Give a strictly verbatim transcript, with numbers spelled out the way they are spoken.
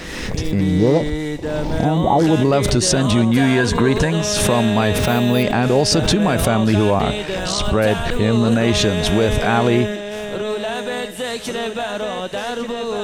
in Europe. And I would love to send you New Year's greetings from my family and also to my family who are spread in the nations with Ali.